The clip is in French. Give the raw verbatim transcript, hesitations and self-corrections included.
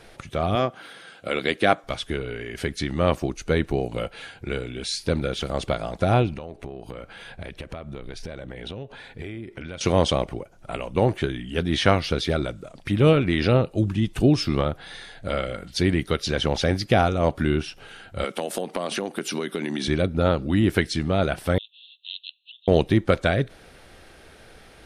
plus tard. Euh, le récap, parce que effectivement, faut que tu payes pour euh, le, le système d'assurance parentale, donc pour euh, être capable de rester à la maison, et l'assurance emploi. Alors donc, il y a des charges sociales là-dedans. Puis là, les gens oublient trop souvent, euh, tu sais, les cotisations syndicales en plus, euh, ton fonds de pension que tu vas économiser là-dedans. Oui, effectivement, à la fin, compter peut-être